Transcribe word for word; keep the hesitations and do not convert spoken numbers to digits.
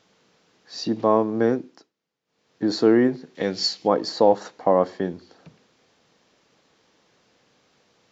Sebamed Eucerin and White Soft Paraffin